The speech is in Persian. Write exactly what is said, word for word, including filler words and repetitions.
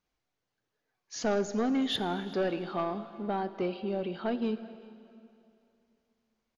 سازمان شهرداری‌ها و دهیاری‌های